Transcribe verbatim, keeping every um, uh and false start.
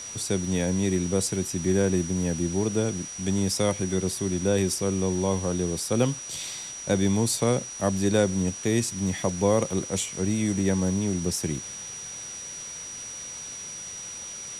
موسى بن أمير البصرة بلال بن أبي بردة بن صاحب رسول الله صلى الله عليه وسلم أبي موسى عبد الله بن قيس بن حضار الأشعري اليماني البصري.